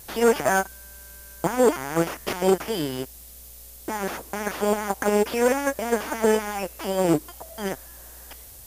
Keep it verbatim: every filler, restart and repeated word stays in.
Future. Windows ten P. This personal computer is highlighting